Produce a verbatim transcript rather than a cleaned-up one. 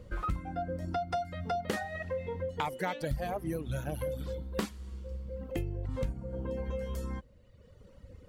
I've got to have your love.